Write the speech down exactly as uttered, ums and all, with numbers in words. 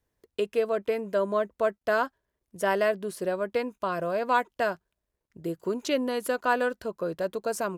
एके वटेन दमट पडटा जाल्यार दुसरे वटेन पारोय वाडटा देखून चेन्नयचो कालोर थकयता तुका सामको.